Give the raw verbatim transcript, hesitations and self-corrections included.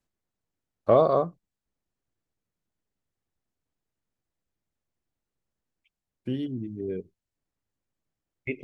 اه اه. في